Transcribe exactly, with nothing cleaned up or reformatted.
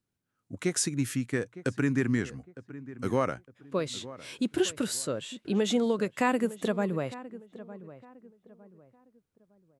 O que é que significa aprender mesmo? Agora. Pois. E para os professores, imagine logo a carga de trabalho extra.